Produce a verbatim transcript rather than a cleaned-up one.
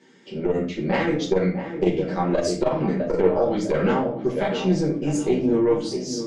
To learn to manage them, they become less dominant, but they're always there. Now, perfectionism is a neurosis.